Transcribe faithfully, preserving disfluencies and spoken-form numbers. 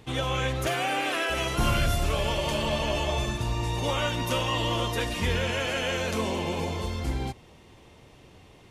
Yo entero nuestro, cuánto te quiero.